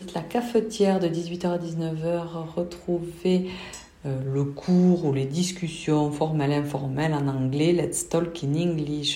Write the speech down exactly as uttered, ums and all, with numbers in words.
La cafetière de dix-huit heures à dix-neuf heures, retrouvez euh, le cours ou les discussions formelles informelles en anglais. Let's talk in English.